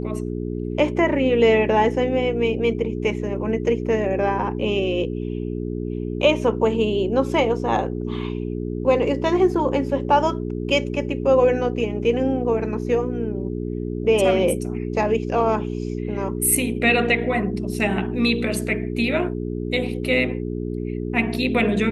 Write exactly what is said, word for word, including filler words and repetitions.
cosa. Es terrible, de verdad, eso a mí me, me, me entristece, me pone triste, de verdad. eh, eso, pues, y no sé, o sea, ay, bueno, ¿y ustedes en su, en su estado, qué, qué tipo de gobierno tienen? ¿Tienen gobernación de Chavista. chavista? Ay, no. Sí, pero te cuento, o sea, mi perspectiva es que aquí, bueno, yo